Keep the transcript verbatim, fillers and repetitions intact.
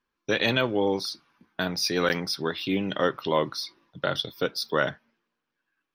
The inner walls and ceilings were hewn oak logs about a foot square.